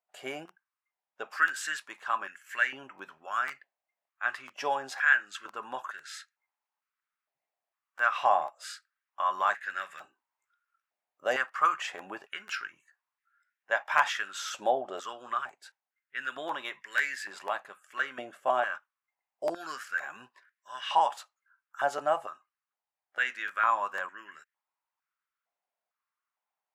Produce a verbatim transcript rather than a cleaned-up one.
King, the princes become inflamed with wine, and he joins hands with the mockers. Their hearts are like an oven. They approach him with intrigue. Their passion smoulders all night. In the morning it blazes like a flaming fire. All of them are hot as an oven. They devour their rulers.